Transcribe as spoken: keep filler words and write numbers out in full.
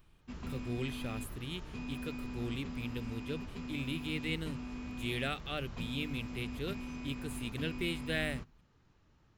खगोलशास्त्री इक खगोली पिंड मूजब हिल्ली गेदे न जेह्ड़ा हर बीहें मिंटें च इक सिग्नल भेजदा ऐ।